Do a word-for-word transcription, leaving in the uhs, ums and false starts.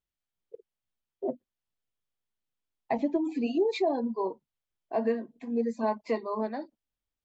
अच्छा तुम फ्री हो शाम को? अगर तुम मेरे साथ चलो है ना।